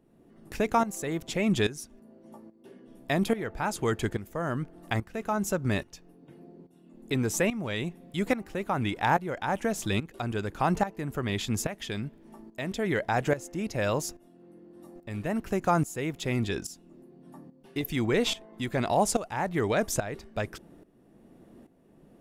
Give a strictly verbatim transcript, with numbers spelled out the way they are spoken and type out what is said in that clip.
Click on Save Changes, enter your password to confirm, and click on Submit. In the same way, you can click on the Add Your Address link under the Contact Information section, enter your address details, and then click on Save Changes. If you wish, you can also add your website by clicking